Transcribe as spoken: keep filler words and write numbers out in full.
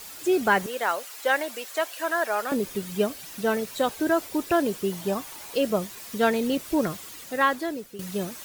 ଯେ ବାଜିରାଓ ଜଣେ ବିଚକ୍ଷଣ ରଣନୀତିଜ୍ଞ, ଜଣେ ଚତୁର କୂଟନୀତିଜ୍ଞ ଏବଂ ଜଣେ ନିପୁଣ ରାଜନୀତିଜ୍ଞ